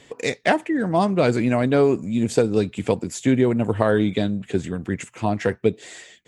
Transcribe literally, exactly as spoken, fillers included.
After your mom dies, you know, I know you've said like you felt the studio would never hire you again because you were in breach of contract, but